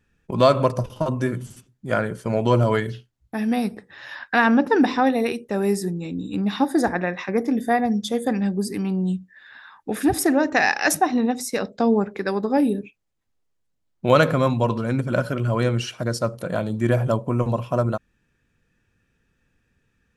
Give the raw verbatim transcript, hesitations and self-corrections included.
وده اكبر تحدي في- يعني في موضوع الهوية. فهماك. انا عامه بحاول الاقي التوازن، يعني اني احافظ على الحاجات اللي فعلا شايفه انها جزء مني، وفي نفس الوقت اسمح لنفسي اتطور كده واتغير. وانا كمان برضه، لان في الاخر الهوية مش حاجة ثابتة، يعني دي رحلة وكل مرحلة